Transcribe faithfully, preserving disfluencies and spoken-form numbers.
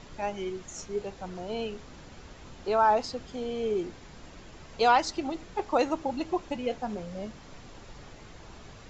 Carreira Cira também. Eu acho que. Eu acho que muita coisa o público cria também, né?